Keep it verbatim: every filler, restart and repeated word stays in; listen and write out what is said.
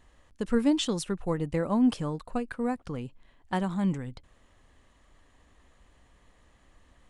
The provincials reported their own killed quite correctly, at a hundred.